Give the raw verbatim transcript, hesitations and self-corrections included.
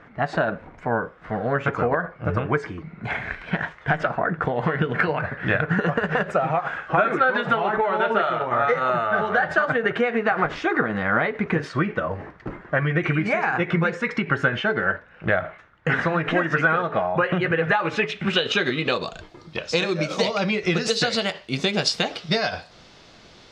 That's a for for orange that's liqueur. A, that's mm-hmm. a whiskey. Yeah, that's a hardcore orange liqueur. Yeah, that's a hard. That's not just a liqueur. That's a. Uh, well, that tells me there can't be that much sugar in there, right? Because it's sweet though. I mean, it can be. Yeah, it can be sixty percent sugar. Yeah. It's only forty percent alcohol. But yeah, but if that was sixty percent sugar, you know about it. Yes. And it would be thick. Well, I mean, it but is this thick. Doesn't. Ha- you think that's thick? Yeah.